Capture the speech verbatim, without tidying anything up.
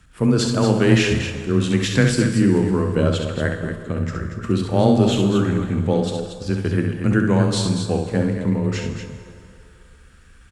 From this elevation, there was an extensive view over a vast tract of country, which was all disordered and convulsed, as if it had undergone some volcanic commotion.